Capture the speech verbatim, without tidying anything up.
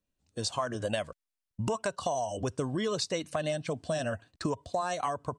is harder than ever. Book a call with the Real Estate Financial Planner to apply our proprietary